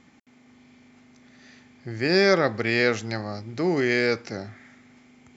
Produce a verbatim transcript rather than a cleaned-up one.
вера брежнева дуэты